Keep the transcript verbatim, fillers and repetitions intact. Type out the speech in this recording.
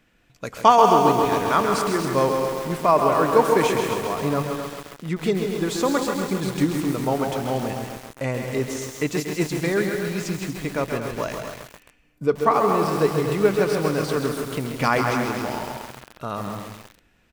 Like, follow the wind pattern. I'm going to steer the boat. You follow the wind. Or go fishing for a while, you know? You can, there's so much that you can just do from the moment to moment. And it's, it just, it's very easy to pick up and play. The problem is, is that you do have to have someone that sort of can guide you along. Um,